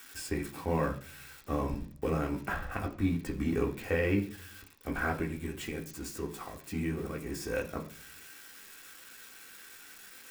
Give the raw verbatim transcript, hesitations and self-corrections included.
safe car. Um, but I'm happy to be okay. I'm happy to get a chance to still talk to you. And like I said, I'm,